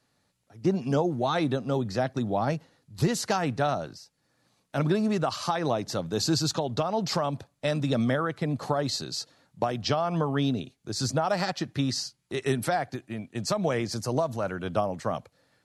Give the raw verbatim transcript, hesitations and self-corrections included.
I didn't know why. I don't know exactly why. This guy does. And I'm going to give you the highlights of this. This is called Donald Trump and the American Crisis by John Marini. This is not a hatchet piece. In fact, in, in some ways, it's a love letter to Donald Trump.